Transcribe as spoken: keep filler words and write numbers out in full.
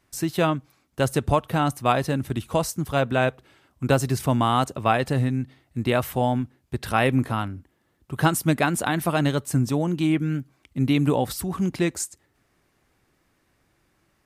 sicher, dass der Podcast weiterhin für dich kostenfrei bleibt und dass ich das Format weiterhin in der Form betreiben kann. Du kannst mir ganz einfach eine Rezension geben, indem du auf Suchen klickst,